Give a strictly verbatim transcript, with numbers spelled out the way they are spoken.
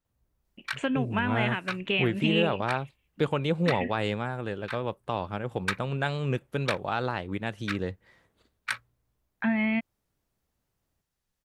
สนุกเก่งมากมากเลยค่ะเป็นเกอุ้ยพี่มที่ได้แบบว่าเป็นคนที่หัวไวมากเลยแล้วก็แบบต่อครับให้ผมนี่ต้องนั่งนึกเป็นแบบว่าหลายวินาทีเลยอ่า